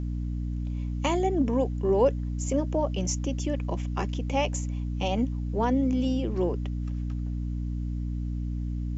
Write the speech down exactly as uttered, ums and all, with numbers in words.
Allanbrooke Road, Singapore Institute of Architects, and Wan Lee Road.